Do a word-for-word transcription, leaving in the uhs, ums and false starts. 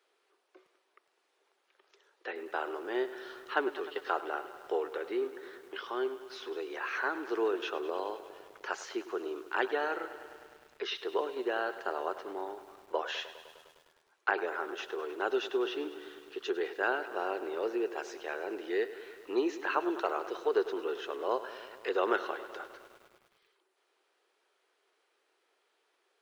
در این برنامه همینطور که قبلا قول دادیم میخوایم سوره حمد رو انشالله تصحیح کنیم اگر اشتباهی در تلاوت ما باشه. اگر هم اشتباهی نداشته باشیم که چه بهتر و نیازی به تصحیح کردن دیگه نیست، همون قرائت خودتون رو انشالله ادامه خواهید داد.